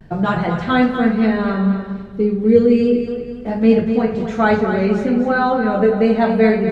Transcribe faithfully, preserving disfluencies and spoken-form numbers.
I've not had time for him. They really have made a point to try to raise him well. You know, they have very